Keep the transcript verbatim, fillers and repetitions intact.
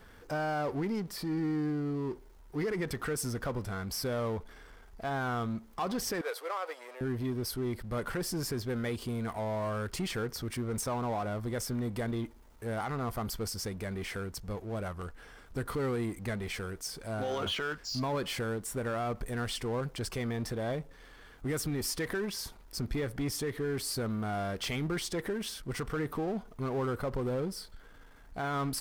Uh, we need to, we got to get to Chris's a couple times. So um, I'll just say this. We don't have a unit review this week, but Chris's has been making our t-shirts, which we've been selling a lot of. We got some new Gundy, uh, I don't know if I'm supposed to say Gundy shirts, but whatever. They're clearly Gundy shirts. Uh, mullet shirts. Mullet shirts that are up in our store. Just came in today. We got some new stickers, some P F B stickers, some uh, chamber stickers, which are pretty cool. I'm going to order a couple of those. Um,